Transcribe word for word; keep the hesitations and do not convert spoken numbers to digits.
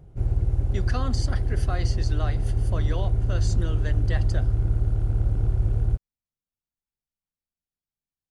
You can't sacrifice his life for your personal vendetta.